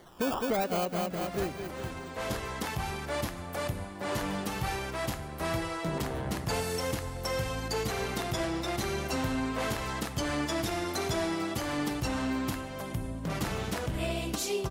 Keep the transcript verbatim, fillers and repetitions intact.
Push back up on the beat.